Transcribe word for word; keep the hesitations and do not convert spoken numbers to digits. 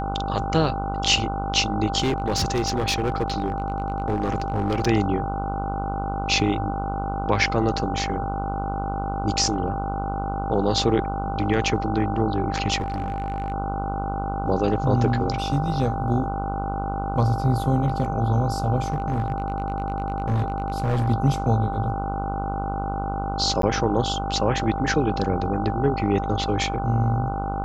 Hatta Çin, Çin'deki masa tenisi maçlarına katılıyor. Onları, onları da yeniyor. Şey, başkanla tanışıyor. Nixon'la. Ondan sonra dünya çapında ünlü oluyor, ülke çapında. Madalya falan hmm, takıyorlar. Bir şey diyeceğim. Bu masa tenisi oynarken o zaman savaş yok muydu? Yani savaş bitmiş mi oluyordu? Savaş ondan savaş bitmiş oluyordu herhalde. Ben de bilmiyorum ki Vietnam Savaşı. Hmm.